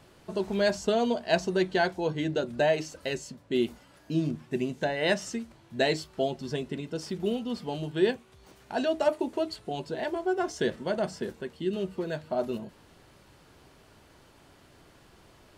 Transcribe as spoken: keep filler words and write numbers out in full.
Estou começando, essa daqui é a corrida dez S P em trinta S, dez pontos em trinta segundos, vamos ver. Ali eu tava com quantos pontos? É, mas vai dar certo, vai dar certo, aqui não foi nerfado não.